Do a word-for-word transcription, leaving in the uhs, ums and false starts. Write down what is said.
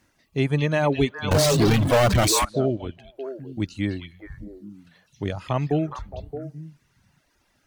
Even in our weakness, you invite us forward with you. We are humbled